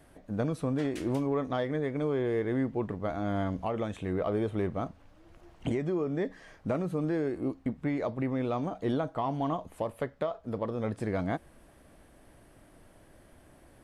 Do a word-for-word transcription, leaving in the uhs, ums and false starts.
தனுஷ் வந்து இவங்க கூட நான் ஏற்கனவே ஏற்கனவே ரிவ்யூ போட்டிருப்பேன், ஆடியோ லான்ச் ரிவ்யூ, அதுவே சொல்லியிருப்பேன். எது வந்து தனுஷ் வந்து இப்படி அப்படி இப்படி இல்லாமல் எல்லாம் காமனாக பர்ஃபெக்டாக இந்த படத்தை நடிச்சிருக்காங்க.